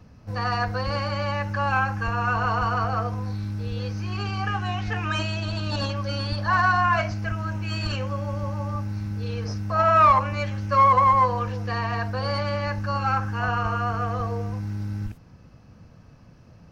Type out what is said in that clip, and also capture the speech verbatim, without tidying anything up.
Тебе кохал, и зірвеш милий айстру білу, і вспомниш, хто ж тебе кохав.